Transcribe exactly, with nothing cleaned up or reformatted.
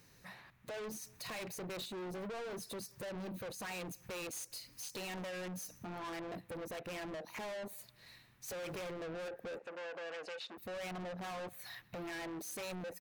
those types of issues, as well as just the need for science-based standards on things like animal health. So again, the work with the World Organization for Animal Health, and same with